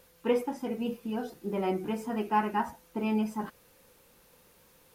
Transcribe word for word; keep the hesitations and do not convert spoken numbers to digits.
Presta servicios de la empresa de cargas Trenes Argentinos.